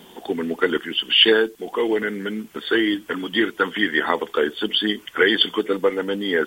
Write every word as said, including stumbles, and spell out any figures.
حكومة المكلف يوسف الشاهد، مكونا من السيد المدير التنفيذي حافظ قايد سبسي، رئيس الكتلة البرلمانية